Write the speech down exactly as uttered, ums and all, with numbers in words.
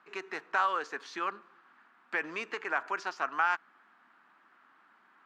que este estado de excepción permite que las Fuerzas Armadas